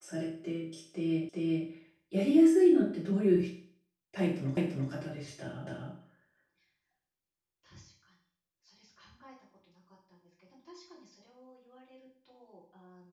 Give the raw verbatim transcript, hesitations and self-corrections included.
されてきて、で、やりやすいのってどういうひタイプのタイプの方でした？確かに。それ考えたことなかったんですけど、でも確かにそれを言われると、あ